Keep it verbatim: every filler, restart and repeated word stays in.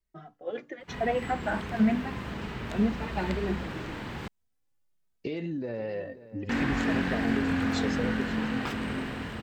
فقلت مش هلاقي حد احسن منك، ونتفرج على عادل الدين. ايه ال- اللي بتحب تتفرج عليه في المسلسلات والافلام؟